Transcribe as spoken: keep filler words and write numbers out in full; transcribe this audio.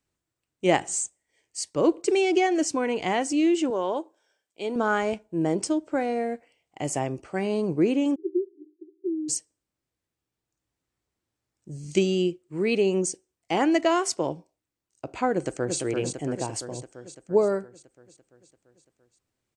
Yes, spoke to me again this morning as usual in my mental prayer as I'm praying, reading the readings and the gospel, a part of the first reading and the gospel, were